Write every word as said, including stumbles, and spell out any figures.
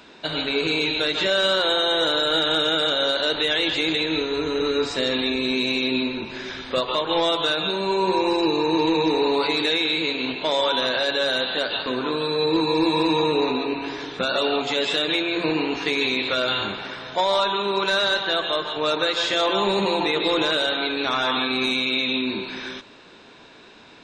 أهله فجاء بعجل سمين فقربه إليهم قال ألا تأكلون فأوجس منهم خيفة قالوا لا تخف وبشروه بغلام عليم